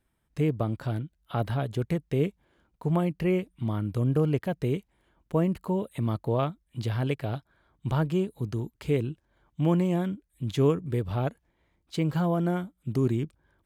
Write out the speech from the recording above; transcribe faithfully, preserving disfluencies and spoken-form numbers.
ᱛᱮ ᱵᱟᱝᱠᱷᱟᱱ ᱟᱫᱷᱟ ᱡᱚᱴᱮᱫ ᱛᱮ ᱠᱩᱢᱟᱭᱴᱨᱮ ᱢᱟᱱᱫᱚᱱᱰᱚ ᱞᱮᱠᱟᱛᱮ ᱯᱚᱭᱮᱱᱴ ᱠᱚ ᱮᱢᱟ ᱠᱚᱣᱟ, ᱡᱟᱦᱟᱸ ᱞᱮᱠᱟ ᱵᱷᱟᱜᱮ ᱩᱫᱩᱜ ᱠᱷᱮᱞ, ᱢᱚᱱᱮᱭᱟᱱ ᱡᱳᱨ ᱵᱮᱵᱷᱟᱨ, ᱪᱮᱸᱜᱷᱟᱣᱟᱱᱟᱜ ᱫᱩᱨᱤᱵ,